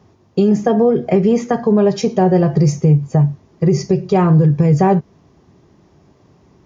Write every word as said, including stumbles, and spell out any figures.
Istanbul è vista come la città della tristezza, rispecchiando il paesaggio